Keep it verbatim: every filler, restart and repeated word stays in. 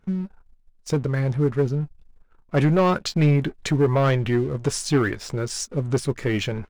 said the man who had risen. "I do not need to remind you of the seriousness of this occasion.